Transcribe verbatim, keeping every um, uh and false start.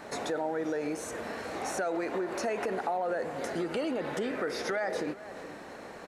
Gentle release. So we, we've taken all of that. You're getting a deeper stretch. And